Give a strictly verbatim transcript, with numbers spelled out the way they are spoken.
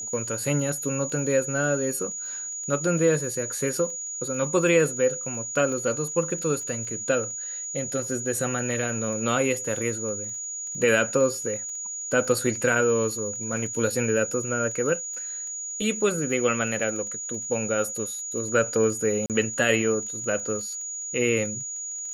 contraseñas, tú no tendrías nada de eso, no tendrías ese acceso, o sea, no podrías ver como tal los datos porque todo está encriptado. Entonces, de esa manera no, no hay este riesgo de, de datos, de datos filtrados o manipulación de datos, nada que ver. Y pues de igual manera lo que tú pongas, tus, tus datos de inventario, tus datos eh,